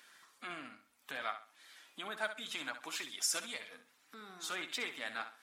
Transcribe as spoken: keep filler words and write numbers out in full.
嗯，对了，因为他毕竟呢不是以色列人，嗯，所以这一点呢